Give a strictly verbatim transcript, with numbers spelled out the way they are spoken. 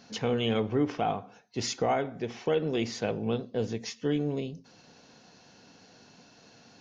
Antonio Rufo described the friendly settlement as extremely